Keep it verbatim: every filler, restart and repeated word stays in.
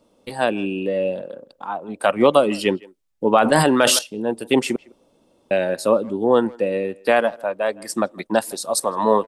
عليها ال- ع- كرياضه الجيم، وبعدها المشي ان انت تمشي، آه، سواء دهون ت- تعرق، فده جسمك بيتنفس اصلا عموما